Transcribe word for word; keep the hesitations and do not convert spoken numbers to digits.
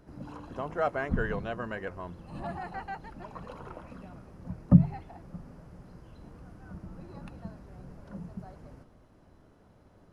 Don't drop anchor, you'll never make it home.